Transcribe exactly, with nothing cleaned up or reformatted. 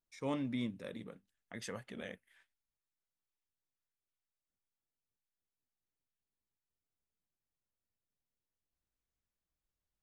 شون بين تقريبا، حاجه شبه كده يعني.